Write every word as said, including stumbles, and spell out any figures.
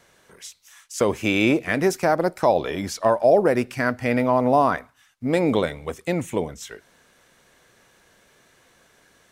So he and his cabinet colleagues are already campaigning online, mingling with influencers.